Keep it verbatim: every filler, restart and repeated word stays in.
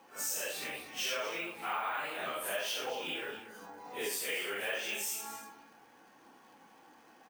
Says to me, Joey, I am a vegetable eater. His favorite veggies?